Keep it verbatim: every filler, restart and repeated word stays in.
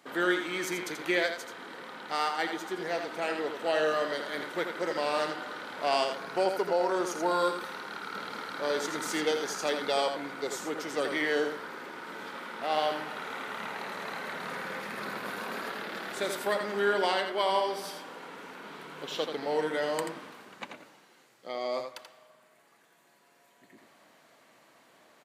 Very easy to get. Uh, I just didn't have the time to acquire them and, and quick put them on. Uh, both the motors work. Uh, as you can see, that is tightened up. And the switches are here. Um, it says front and rear live wells. I'll shut the motor down. Uh,